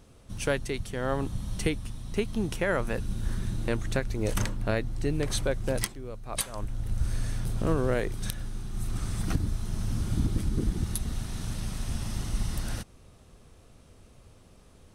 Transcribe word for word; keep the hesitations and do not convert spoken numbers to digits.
Try to take care of take taking care of it and protecting it. I didn't expect that to uh, pop down. All right.